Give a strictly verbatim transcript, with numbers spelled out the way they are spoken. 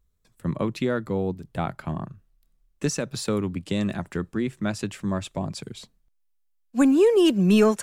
from O T R gold dot com. This episode will begin after a brief message from our sponsors. When you need mealtime